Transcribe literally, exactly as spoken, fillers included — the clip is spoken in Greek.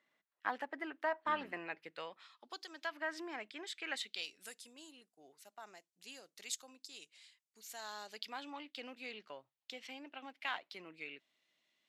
Αλλά τα πέντε λεπτά πάλι mm. δεν είναι αρκετό. Οπότε μετά βγάζεις μια ανακοίνωση και λες: OK, δοκιμή υλικού. Θα πάμε δύο-τρεις κομικοί που θα δοκιμάζουμε όλοι καινούριο υλικό. Και θα είναι πραγματικά καινούριο υλικό.